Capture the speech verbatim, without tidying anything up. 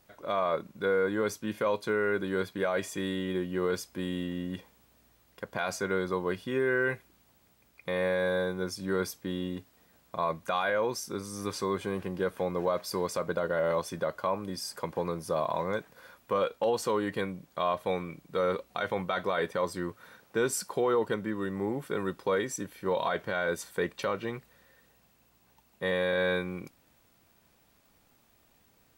uh, the U S B filter, the U S B I C, the U S B capacitor is over here, and there's U S B uh, dials. This is the solution you can get from the web store cyberdark L L C dot com. These components are on it, but also you can uh, from the iPhone backlight, it tells you this coil can be removed and replaced if your iPad is fake charging. And